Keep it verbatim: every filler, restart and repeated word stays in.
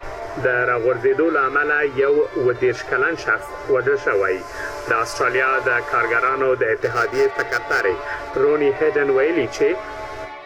د راغورځېدو له امله یو اووه دېرش کلن شخص وژل شوی. د استرالیا د کارګرانو د اتحادیې سکرتر رونی هیډن ویلي چې